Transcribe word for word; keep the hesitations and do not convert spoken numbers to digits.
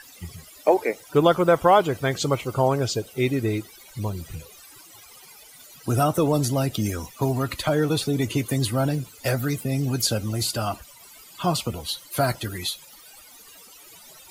Okay. Good luck with that project. Thanks so much for calling us at eight eight eight, money pit. Without the ones like you, who work tirelessly to keep things running, everything would suddenly stop. Hospitals, factories,